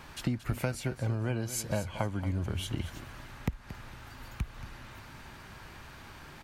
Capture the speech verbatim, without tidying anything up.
the Professor Emeritus at Harvard University.